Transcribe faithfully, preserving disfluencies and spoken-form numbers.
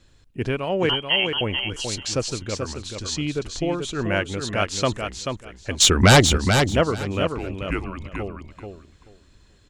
It had always, it always point with successive governments to see that poor Sir Magnus got something, and Sir Magnus had never been left together in the cold.